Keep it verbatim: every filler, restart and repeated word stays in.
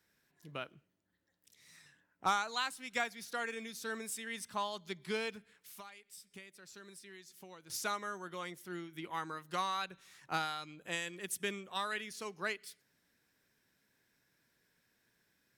But uh, last week, guys, we started a new sermon series called The Good Fight. Okay, it's our sermon series for the summer. We're going through the armor of God, um, and it's been already so great.